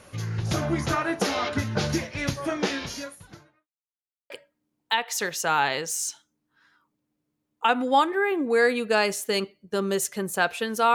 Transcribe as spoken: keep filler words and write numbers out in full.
So we started talking, getting familiar. Exercise. I'm wondering where you guys think the misconceptions are.